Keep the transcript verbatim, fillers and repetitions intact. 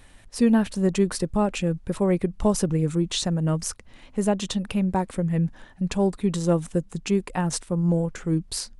Soon after the Duke's departure, before he could possibly have reached Semenovsk, his adjutant came back from him and told Kutuzov that the Duke asked for more troops.